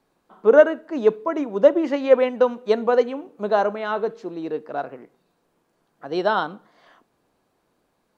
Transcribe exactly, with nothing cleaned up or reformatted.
பிறருக்கு எப்படி உதவி செய்ய வேண்டும் என்பதையும் மிக அருமையாக சொல்லியிருக்கிறார்கள். அதைதான்